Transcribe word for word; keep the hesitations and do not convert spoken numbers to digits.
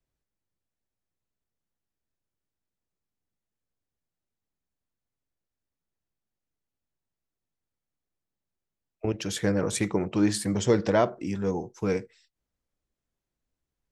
Muchos géneros, sí, como tú dices, empezó el trap y luego fue